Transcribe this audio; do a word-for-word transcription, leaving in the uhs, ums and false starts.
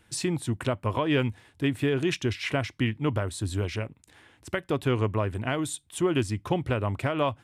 hin zu Klappereien, déi fir e richteg Schlechtbild nobause suergen. Spektateure bleiwen aus, zuele sie komplett am Keller,